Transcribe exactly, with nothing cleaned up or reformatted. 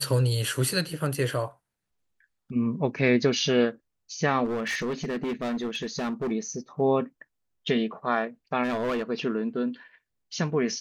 从你熟悉的地方介绍。嗯，OK，就是像我熟悉的地方，就是像布里斯托这一块，当然偶尔也会去伦敦。像布里斯